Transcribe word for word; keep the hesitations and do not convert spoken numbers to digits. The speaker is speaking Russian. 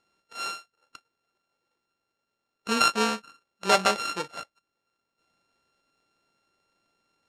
Песни для больших.